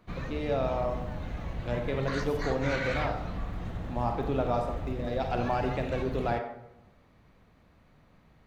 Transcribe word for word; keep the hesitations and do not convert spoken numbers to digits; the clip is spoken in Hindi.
कि घर के मतलब जो कोने होते हैं ना, वहाँ पे तू लगा सकती है, या अलमारी के अंदर भी तो लाइट